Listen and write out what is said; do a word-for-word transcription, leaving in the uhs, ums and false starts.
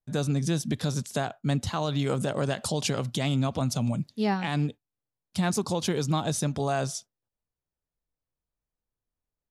doesn't exist because it's that mentality of that or that culture of ganging up on someone. Yeah. And cancel culture is not as simple as